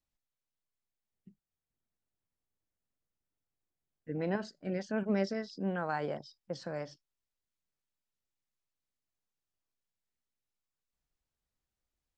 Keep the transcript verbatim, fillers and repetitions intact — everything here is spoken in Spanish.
Al menos en esos meses no vayas, eso es.